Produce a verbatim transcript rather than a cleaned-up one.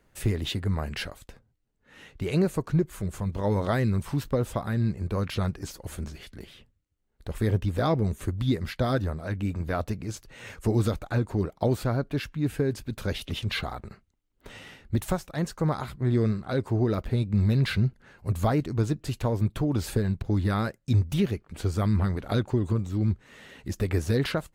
gefährliche Gemeinschaft. Die enge Verknüpfung von Brauereien und Fußballvereinen in Deutschland ist offensichtlich. Doch während die Werbung für Bier im Stadion allgegenwärtig ist, verursacht Alkohol außerhalb des Spielfelds beträchtlichen Schaden. Mit fast eins Komma acht Millionen alkoholabhängigen Menschen und weit über siebzigtausend Todesfällen pro Jahr in direktem Zusammenhang mit Alkoholkonsum ist der Gesellschaft